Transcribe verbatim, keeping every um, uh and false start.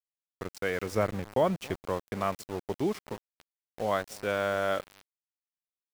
про цей резервний фонд чи про фінансову подушку. Ось.